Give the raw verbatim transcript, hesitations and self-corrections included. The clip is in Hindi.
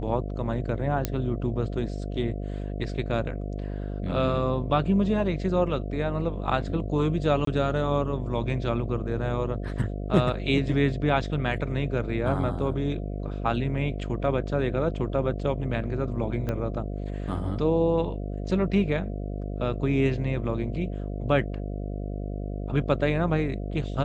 बहुत कमाई कर रहे हैं आजकल यूट्यूबर्स तो इसके इसके कारण। अ, बाकी मुझे यार एक चीज और लगती है यार, मतलब आजकल कोई भी चालू जा रहा है और व्लॉगिंग चालू कर दे रहा है, और एज वेज भी आजकल मैटर नहीं कर रही यार। मैं तो हाँ अभी हाल ही में एक छोटा बच्चा देखा था, छोटा बच्चा अपनी बहन के साथ व्लॉगिंग कर रहा था। हाँ तो चलो ठीक है, अ, कोई एज नहीं है व्लॉगिंग की, बट अभी पता ही है ना भाई कि हर